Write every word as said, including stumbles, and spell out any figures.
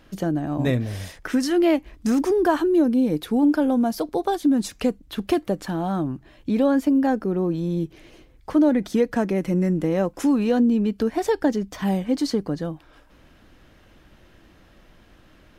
잖아요. 네네. 그 중에 누군가 한 명이 좋은 칼럼만 쏙 뽑아주면 좋겠, 좋겠다 참 이런 생각으로 이 코너를 기획하게 됐는데요. 구 위원님이 또 해설까지 잘 해주실 거죠?